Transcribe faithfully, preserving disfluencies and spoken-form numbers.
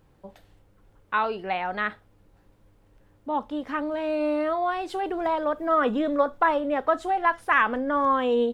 เอาอีกแล้วนะบอกกี่ครั้งแล้วให้ช่วยดูแลรถหน่อยยืมรถไปเนี่ยก็ช่วยรักษามันหน่อย